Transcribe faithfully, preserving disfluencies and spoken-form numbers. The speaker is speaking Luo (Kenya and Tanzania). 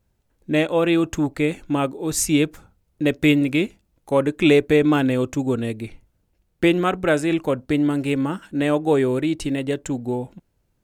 Ne oriw tuke mag osiep ne pinygi kod klepe mane otugonegi. Piny mar Brazil kod piny mangima ne ogoyo oriti ne jatugo